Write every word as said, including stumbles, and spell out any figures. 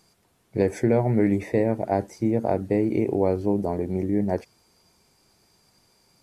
Les fleurs mellifères attirent abeilles et oiseaux dans le milieu naturel.